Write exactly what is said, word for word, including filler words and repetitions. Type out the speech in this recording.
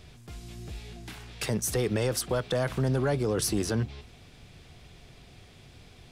Kent State may have swept Akron in the regular season,